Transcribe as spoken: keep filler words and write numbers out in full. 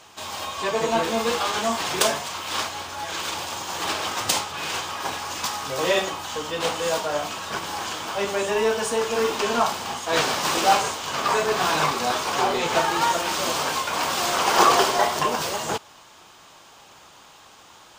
Siyempre natin ulit ang ano, diba? Ayan, pagdinagla yata yan. Ay, pwede rin yata separate yun o. Ay, bigas. Pwede na nga ng bigas. Okay, kapis pa rin ito.